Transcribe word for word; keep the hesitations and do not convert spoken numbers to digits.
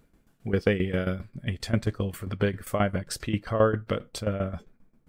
with a uh, a tentacle for the big five X P card, but uh,